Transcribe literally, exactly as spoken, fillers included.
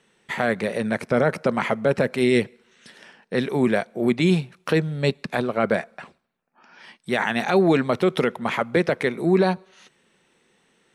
حاجة انك تركت محبتك ايه الاولى، ودي قمة الغباء. يعني اول ما تترك محبتك الاولى